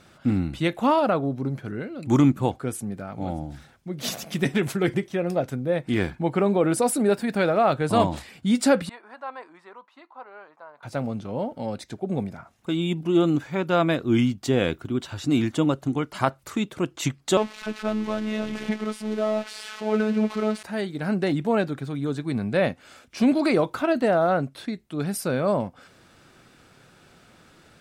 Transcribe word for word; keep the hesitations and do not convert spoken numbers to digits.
음. 비핵화라고 물음표를 물음표 그렇습니다. 뭐, 뭐 기, 기대를 불러일으키려는 것 같은데 예. 뭐 그런 거를 썼습니다. 트위터에다가. 그래서 어. 이 차 비, 회담의 의제로 비핵화를 일단 가장 먼저 어, 직접 꼽은 겁니다. 그러니까 이번 회담의 의제 그리고 자신의 일정 같은 걸 다 트위터로 직접 발표한 거 아니에요? 네, 그렇습니다. 원래는 좀 그런 스타일이긴 한데 이번에도 계속 이어지고 있는데 중국의 역할에 대한 트윗도 했어요.